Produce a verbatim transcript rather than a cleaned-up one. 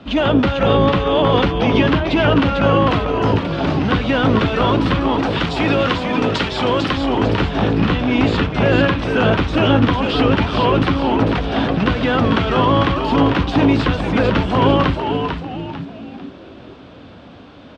دیگه نگم برات نگم برات چی داره شروع چه شد نمیشه بگذر چقدر ما شدی خود نگم برات چه میچسبه بهات